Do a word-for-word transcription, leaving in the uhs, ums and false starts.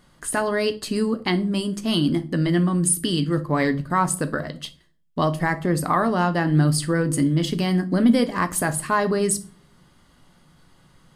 accelerate to and maintain the minimum speed required to cross the bridge. While tractors are allowed on most roads in Michigan, limited access highways